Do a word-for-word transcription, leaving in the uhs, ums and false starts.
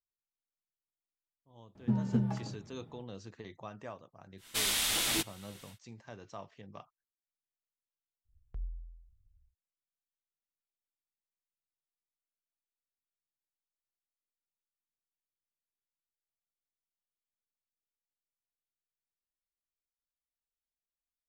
哦，对，但是其实这个功能是可以关掉的吧？你可以上传那种静态的照片吧？